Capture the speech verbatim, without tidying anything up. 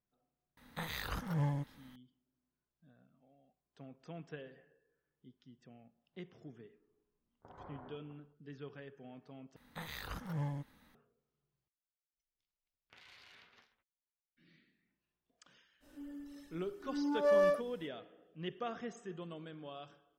qui euh, t'ont tenté et qui t'ont éprouvé. Que tu nous donnes des oreilles pour entendre. Le Costa Concordia n'est pas resté dans nos mémoires